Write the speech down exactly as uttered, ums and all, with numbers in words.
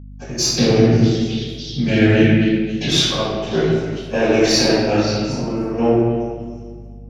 His daughter, Mary, the sculptor Alexander Orlov,